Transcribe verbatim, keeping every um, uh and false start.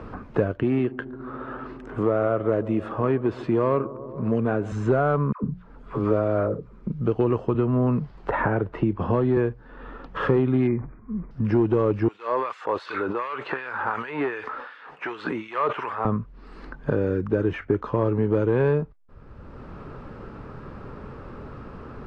دقیق و ردیف‌های بسیار منظم و به قول خودمون ترتیب‌های خیلی جدا جدا و فاصله دار که همه جزئیات رو هم درش به کار میبره